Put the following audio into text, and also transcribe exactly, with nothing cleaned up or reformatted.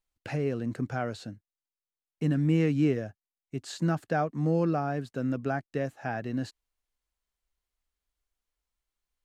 pale in comparison. In a mere year, it snuffed out more lives than the Black Death had in a